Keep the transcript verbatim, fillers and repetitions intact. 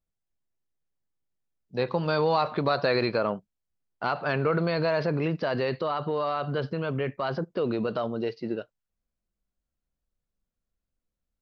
देखो मैं वो आपकी बात एग्री कर रहा हूँ। आप एंड्रॉइड में अगर ऐसा ग्लिच आ जाए तो आप वो आप दस दिन में अपडेट पा सकते होगे, बताओ मुझे इस चीज का।